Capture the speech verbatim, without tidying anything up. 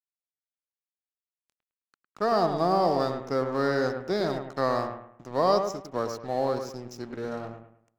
канал эн тэ вэ дэ эн ка двадцать восьмое сентября